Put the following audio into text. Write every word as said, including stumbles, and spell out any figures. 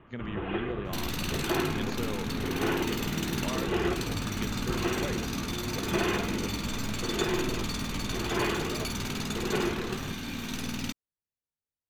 going to be really awesome. And so our customer gets first place.